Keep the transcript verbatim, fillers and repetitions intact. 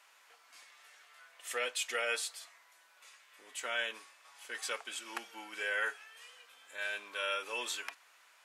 Fret's dressed. We'll try and fix up his ubu there, and uh, those are